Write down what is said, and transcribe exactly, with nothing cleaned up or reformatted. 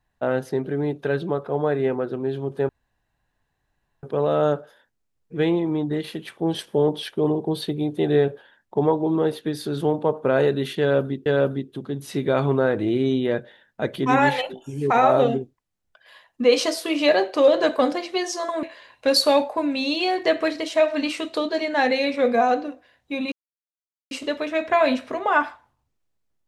Ah, sempre me traz uma calmaria, mas ao mesmo tempo ela vem e me deixa tipo, com uns pontos que eu não consigo entender. Como algumas pessoas vão pra praia, deixa a bi- a bituca de cigarro na areia, aquele Ah, lixo nem fala. jogado. Deixa a sujeira toda. Quantas vezes eu não vi? O pessoal comia, depois deixava o lixo todo ali na areia jogado. E o lixo depois vai pra onde? Pro mar.